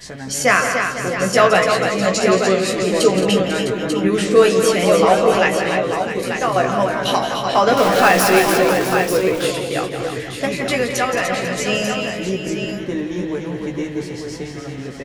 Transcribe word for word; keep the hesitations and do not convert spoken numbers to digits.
下我们脚板神经的这个做的是救命啊！比如说以前有老虎来了，老虎来到，然后跑跑得很快，所以可能会会被吃掉。但是这个交感神经。